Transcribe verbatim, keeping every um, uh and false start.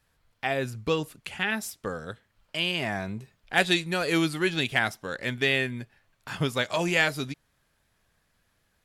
as both Casper and... Actually, no, it was originally Casper. And then I was like, oh, yeah, so the